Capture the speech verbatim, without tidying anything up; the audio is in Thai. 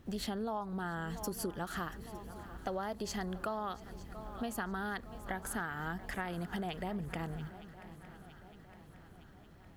ดิฉันลองมาสุดๆแล้วค่ะแต่ว่าดิฉันก็ไม่สามารถรักษาใครในแผนกได้เหมือนกัน